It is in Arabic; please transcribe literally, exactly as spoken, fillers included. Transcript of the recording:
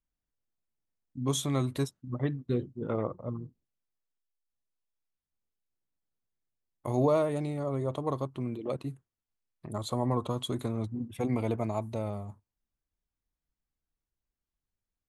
بص انا التيست الوحيد آه، آه، هو يعني يعتبر غطته من دلوقتي. يعني عصام عمر وطه دسوقي كانوا نازلين بفيلم غالبا عدى